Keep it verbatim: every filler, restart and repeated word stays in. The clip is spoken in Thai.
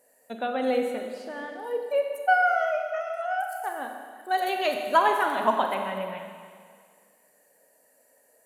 แล้วก็เป็น reception โอ๊ยดีใจอะมันยังไงเล่าให้ฟังหน่อยเขาขอแต่งงานยังไง